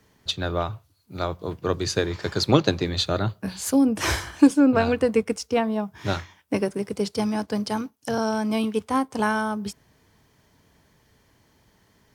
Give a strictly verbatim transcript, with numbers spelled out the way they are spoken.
cineva la o biserică, că sunt multe în Timișoara. Sunt, sunt mai da. multe decât știam eu. Da. Decât, decât știam eu atunci. Ne-au invitat la